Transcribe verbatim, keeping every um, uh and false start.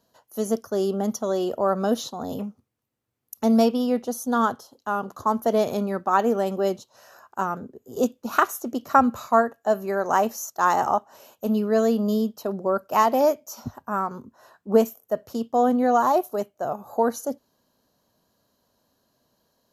physically, mentally, or emotionally. And maybe you're just not um, confident in your body language. Um, it has to become part of your lifestyle, and you really need to work at it um, with the people in your life, with the horse that